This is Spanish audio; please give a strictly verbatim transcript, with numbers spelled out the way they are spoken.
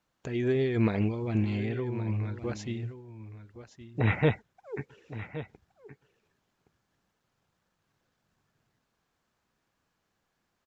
Té de mango habanero o algo así.